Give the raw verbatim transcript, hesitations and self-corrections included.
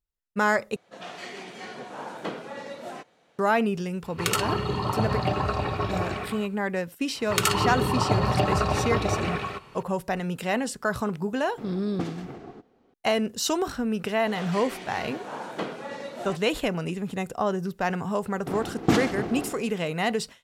Maar ik... dry needling proberen. Toen heb ik, uh, ging ik naar de fysio, een speciale fysio die gespecialiseerd is in ook hoofdpijn en migraine. Dus dat kan je gewoon op googlen. Mm. En sommige migraine en hoofdpijn, dat weet je helemaal niet. Want je denkt, oh, dit doet pijn in mijn hoofd. Maar dat wordt getriggerd. Niet voor iedereen, hè. Dus